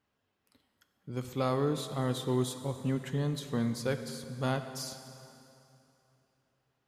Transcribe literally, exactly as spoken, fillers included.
The flowers are a source of nutrients for insects, bats.